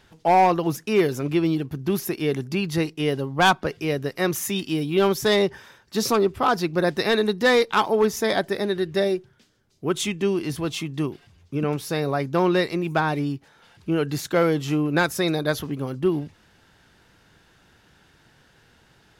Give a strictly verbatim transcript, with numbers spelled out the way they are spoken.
all those ears. I'm giving you the producer ear, the D J ear, the rapper ear, the M C ear. You know what I'm saying? Just on your project. But at the end of the day, I always say at the end of the day, what you do is what you do. You know what I'm saying? Like, don't let anybody, you know, discourage you. Not saying that that's what we're going to do.